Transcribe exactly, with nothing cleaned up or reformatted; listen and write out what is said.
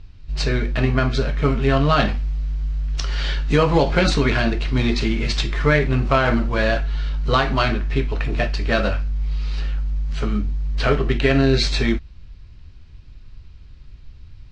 to any members that are currently online. The overall principle behind the community is to create an environment where like-minded people can get together, from total beginners to